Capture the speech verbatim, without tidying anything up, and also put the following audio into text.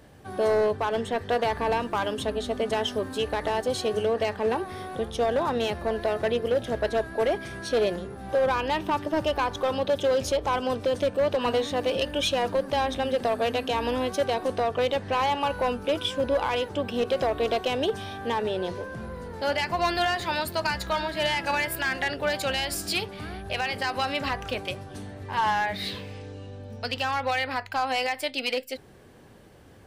তো পালং শাকটা দেখালাম, পালং শাকের সাথে যা সবজি কাটা আছে সেগুলোও দেখালাম। তো চলো আমি এখন তরকারিগুলো ঝপাঝপ করে সেরে নিই। তো রান্নার ফাঁকে ফাঁকে কাজকর্ম তো চলছে, তার মধ্যে থেকেও তোমাদের সাথে একটু শেয়ার করতে আসলাম যে তরকারিটা কেমন হয়েছে। দেখো তরকারিটা প্রায় আমার কমপ্লিট, শুধু আর একটু ঘেটে তরকারিটাকে আমি নামিয়ে নেব। তো দেখো বন্ধুরা, সমস্ত কাজকর্ম সেরে একেবারে স্নান টান করে চলে আসছি। এবারে যাব আমি ভাত খেতে। আর ওদিকে আমার বরের ভাত খাওয়া হয়ে গেছে, টিভি দেখছে।